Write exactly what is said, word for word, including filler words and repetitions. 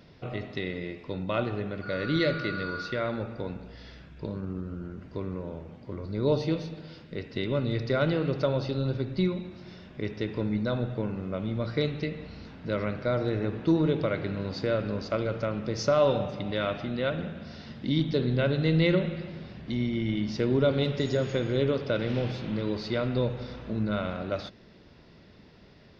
este, con vales de mercadería que negociábamos con, con, con, lo, con los negocios. Este, bueno, y este año lo estamos haciendo en efectivo, este, combinamos con la misma gente de arrancar desde octubre para que no, nos sea, no salga tan pesado a fin de, a fin de año, y terminar en enero, y seguramente ya en febrero estaremos negociando una, la